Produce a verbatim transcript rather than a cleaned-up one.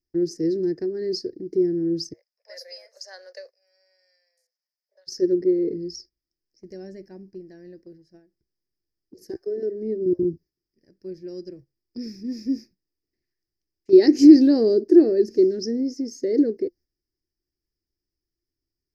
No sé, es una cámara en su... Tía, no lo sé. Pues bien, o sea, no te... No sé lo que es. Si te vas de camping también lo puedes usar. Saco de dormir, no. Pues lo otro. Tía, ¿qué es lo otro? Es que no sé ni si sé lo que...